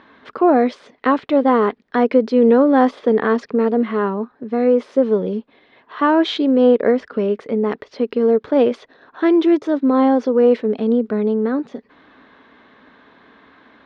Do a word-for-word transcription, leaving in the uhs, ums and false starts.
Of course, after that, I could do no less than ask Madame How, very civilly, how she made earthquakes in that particular place, hundreds of miles away from any burning mountain.